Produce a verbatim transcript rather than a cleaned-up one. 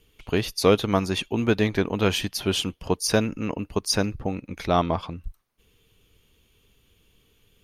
spricht, sollte man sich unbedingt den Unterschied zwischen Prozenten und Prozentpunkten klarmachen.